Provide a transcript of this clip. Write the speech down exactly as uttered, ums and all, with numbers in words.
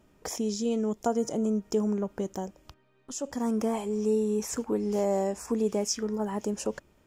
اكسجين واضطريت اني نديهم للوبيطال. وشكرا كاع اللي سول في وليداتي، والله العظيم شكرا.